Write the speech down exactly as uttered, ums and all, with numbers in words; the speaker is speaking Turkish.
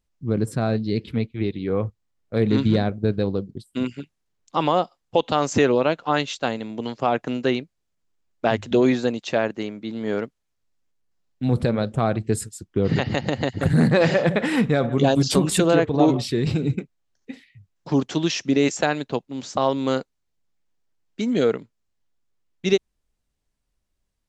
Böyle sadece ekmek veriyor. Hı Öyle bir hı, yerde de hı olabilirsin. hı. Ama potansiyel olarak Einstein'ım, bunun farkındayım. Hı Belki de hı. o yüzden içerideyim, bilmiyorum. Muhtemel tarihte sık sık gördük. Ya bu, Yani bu çok sonuç sık olarak yapılan bu bir şey. kurtuluş bireysel mi toplumsal mı bilmiyorum.